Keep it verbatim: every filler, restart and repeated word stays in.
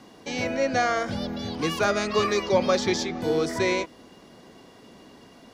Inina, misava ngoni komba shoshi kose.